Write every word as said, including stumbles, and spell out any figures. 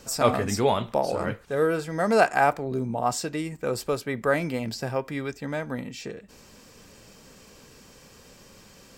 Okay, then go on. Baller. Sorry. There was, remember that app Lumosity that was supposed to be brain games to help you with your memory and shit?